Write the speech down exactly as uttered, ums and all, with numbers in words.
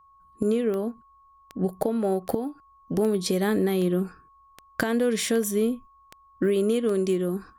nirwo bukomooko bw'omugyera Nile kandi orushozi rwine eirundiro